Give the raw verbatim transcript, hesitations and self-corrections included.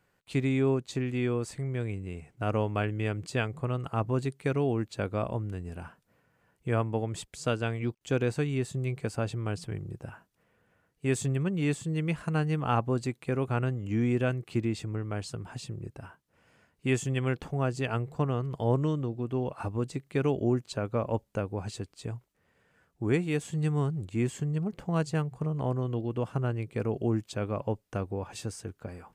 길이요 진리요 생명이니 나로 말미암지 않고는 아버지께로 올 자가 없느니라. 요한복음 십사 장 육 절에서 예수님께서 하신 말씀입니다. 예수님은 예수님이 하나님 아버지께로 가는 유일한 길이심을 말씀하십니다. 예수님을 통하지 않고는 어느 누구도 아버지께로 올 자가 없다고 하셨지요. 왜 예수님은 예수님을 통하지 않고는 어느 누구도 하나님께로 올 자가 없다고 하셨을까요?